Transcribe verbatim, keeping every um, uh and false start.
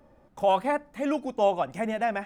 ขอแค่ให้ลูกกูโตก่อนแค่นี้ได้ไหม